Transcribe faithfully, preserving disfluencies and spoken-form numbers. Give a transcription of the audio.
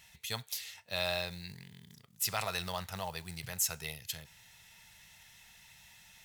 ehm, si parla del novantanove, quindi pensate, cioè